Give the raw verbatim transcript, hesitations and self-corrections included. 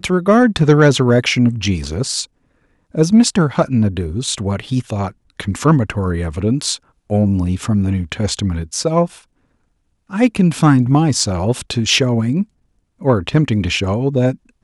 With regard to the resurrection of Jesus, as Mister Hutton adduced what he thought confirmatory evidence only from the New Testament itself, I confined myself to showing, or attempting to show, that